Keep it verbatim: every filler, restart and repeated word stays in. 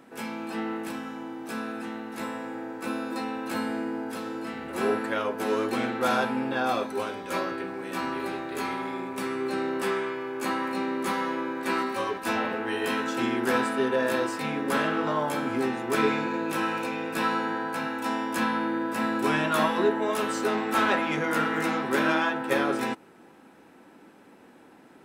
An old cowboy went riding out one dark and windy day. Upon a ridge he rested as he went along his way. When all at once a mighty herd of red-eyed cows